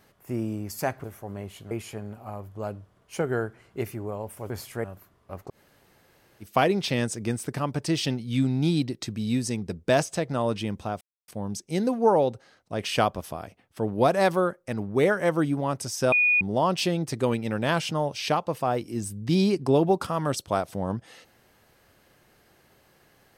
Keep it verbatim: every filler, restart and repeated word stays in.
the secondary formation of blood sugar, if you will, for the strain of, of fighting chance against the competition, you need to be using the best technology and platforms in the world like Shopify. For whatever and wherever you want to sell, from launching to going international, Shopify is the global commerce platform